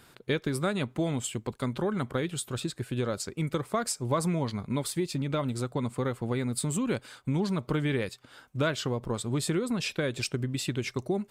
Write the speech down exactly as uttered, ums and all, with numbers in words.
Это издание полностью подконтрольно правительству Российской Федерации. Интерфакс возможно, но в свете недавних законов РФ о военной цензуре нужно проверять. Дальше вопрос. Вы серьезно считаете, что би би си точка ком